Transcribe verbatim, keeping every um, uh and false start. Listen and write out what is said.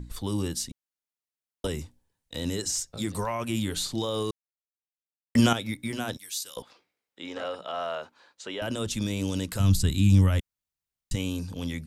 fluids, play, and it's okay. You're groggy, you're slow, you're not you're, you're not yourself, you know. Uh, so yeah, I know what you mean when it comes to eating right. When you're